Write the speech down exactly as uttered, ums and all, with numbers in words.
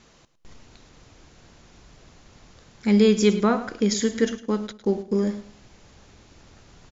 леди баг и супер кот куклы